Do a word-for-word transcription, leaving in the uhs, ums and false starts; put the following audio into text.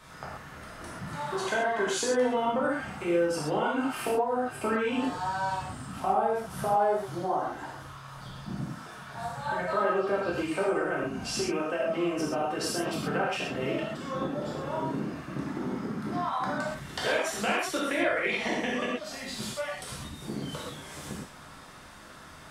This tractor serial number is one four three five five one. I could probably look up a decoder and see what that means about this thing's production date. That's, that's the theory.